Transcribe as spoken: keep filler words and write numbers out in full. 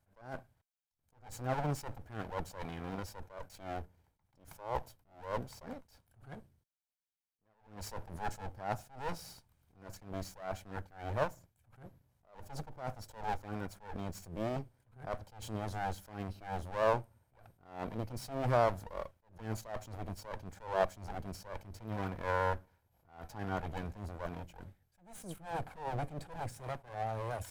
that. Okay, so now we're going to set the parent website name. I'm going to set that to default website. Okay. Now we're going to set the virtual path for this, and that's going to be slash Mercury Health. Okay. Uh, the physical path is totally fine. That's where it needs to be. Okay. Application user is fine here as well. Um, and you can see we have uh, advanced options we can set, control options that we can set, continue on error, uh, timeout again, things of that nature. So this is really cool. We can totally set up our iOS